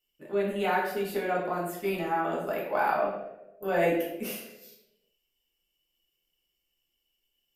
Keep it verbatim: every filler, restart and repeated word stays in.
when he actually showed up on screen, and I was like, wow, like